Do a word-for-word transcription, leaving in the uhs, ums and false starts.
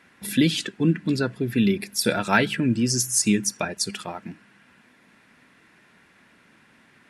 Pflicht und unser Privileg, zur Erreichung dieses Ziels beizutragen.